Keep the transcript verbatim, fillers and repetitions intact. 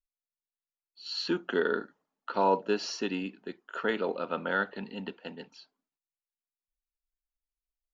Sucre called this city the "cradle of American independence".